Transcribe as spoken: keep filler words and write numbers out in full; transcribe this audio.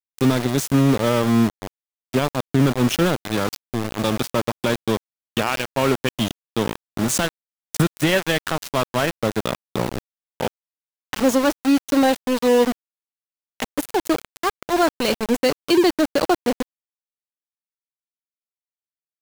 so einer gewissen, ähm, ja, was will mit einem Schönheitsideal zu tun? Und dann bist du halt auch gleich so, ja, der faule Fetti. So. Das ist halt, es wird sehr, sehr krass schwarz-weiß da gedacht, glaube ich. Aber sowas wie zum Beispiel so, es ist halt so Oberfläche, dieser Inbegriff der Oberfläche.